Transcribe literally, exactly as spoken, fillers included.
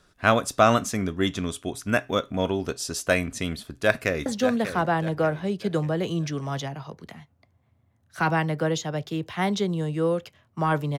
How it's balancing the regional sports network model that sustained teams for decades. از جمله خبرنگارهایی که دنبال این جور ماجراها بودن. خبرنگار شبکه پنج نیویورک ماروین